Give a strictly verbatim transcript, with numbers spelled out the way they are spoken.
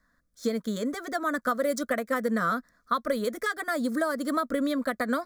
எனக்கு எந்த விதமான கவரேஜும் கிடைக்காதுன்னா, அப்புறம் எதுக்காக நான் இவ்ளோ அதிகமா பிரீமியம் கட்டணும்?